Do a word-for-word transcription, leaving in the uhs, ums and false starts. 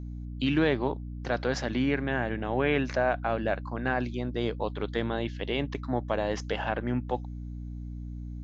Y luego trato de salirme a dar una vuelta, a hablar con alguien de otro tema diferente, como para despejarme un poco